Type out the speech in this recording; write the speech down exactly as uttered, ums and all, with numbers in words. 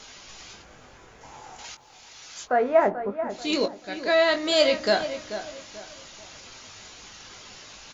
Стоять, пошутила. Какая Америка?